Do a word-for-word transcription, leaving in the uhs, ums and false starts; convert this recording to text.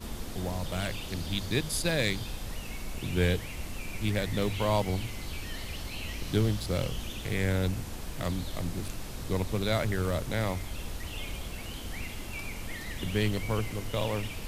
a while back, and he did say that he had no problem doing so. And I'm I'm just going to put it out here right now. Being a person of color,